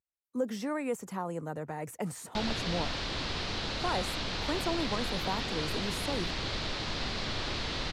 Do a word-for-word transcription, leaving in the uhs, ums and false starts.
luxurious Italian leather bags, and so much more. Plus, Quince only works with factories that use safe,